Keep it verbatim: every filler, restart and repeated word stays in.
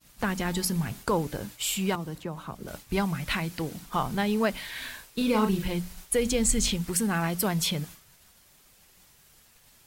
大家就是买够的需要的就好了，不要买太多。好，那因为医疗理赔这件事情不是拿来赚钱的，